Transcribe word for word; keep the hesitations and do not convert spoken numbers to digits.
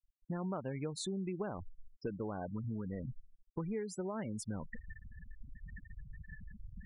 "Now, mother, you'll soon be well," said the lad when he went in, "for here is the lion's milk."